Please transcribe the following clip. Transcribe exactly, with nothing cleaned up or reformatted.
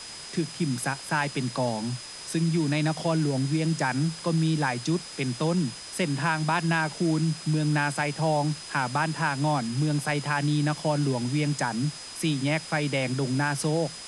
ถูกทิ่มสะทรายเป็นกองซึ่งอยู่ในนครหลวงเวียงจันทน์ก็มีหลายจุดเป็นต้นเส้นทางบ้านนาคูนเมืองนาไซทองหาบ้านทางอนเมืองไซธานีนครหลวงเวียงจันทน์สี่แยกไฟแดงดงนาโซก